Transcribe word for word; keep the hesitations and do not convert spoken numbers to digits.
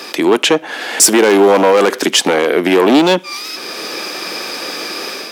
Tí uče svírajú ono električné violíny